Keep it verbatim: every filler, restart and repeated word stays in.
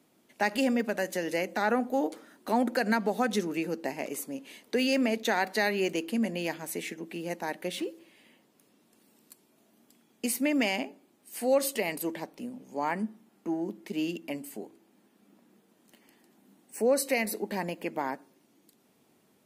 ताकि हमें पता चल जाए। तारों को काउंट करना बहुत जरूरी होता है इसमें। तो ये मैं चार चार, ये देखें मैंने यहां से शुरू की है तारकशी। इसमें मैं फोर स्ट्रैंड्स उठाती हूँ, one two three and four. Four strands उठाने के बाद